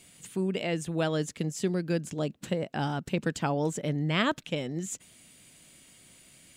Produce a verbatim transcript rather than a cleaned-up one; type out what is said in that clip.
food as well as consumer goods like pa- uh, paper towels and napkins.